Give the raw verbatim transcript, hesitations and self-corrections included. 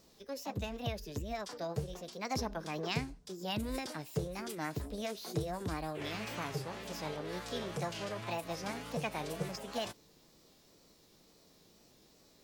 είκοσι Σεπτέμβρη έως τις δύο Οκτώβρη, ξεκινώντας από Χανιά, πηγαίνουμε Αθήνα, Ναύπλιο, Χίο, Μαρόνια, Θάσο, Θεσσαλονίκη, Λιτόχωρο, Πρέβεζα και καταλήγουμε στην Κέρκυρα.